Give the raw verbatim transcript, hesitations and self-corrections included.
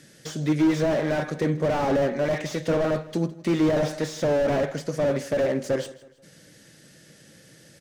suddivisa in arco temporale, non è che si trovano tutti lì alla stessa ora e questo fa la differenza.